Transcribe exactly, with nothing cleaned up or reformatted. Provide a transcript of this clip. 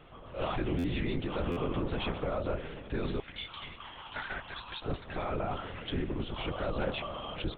Tytuł dźwięki zachodzące się fraza, te osobniki, charakterystyczna skala, czyli po prostu przekazać wszystko.